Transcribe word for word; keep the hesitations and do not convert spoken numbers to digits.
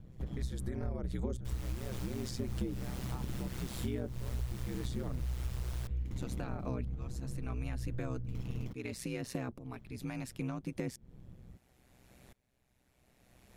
Επίσης, Τίνα, ο αρχηγός της αστυνομίας μίλησε και για αποτυχία των υπηρεσιών. Σωστά, ο αρχηγός της αστυνομίας είπε ότι οι υπηρεσίες σε απομακρυσμένες κοινότητες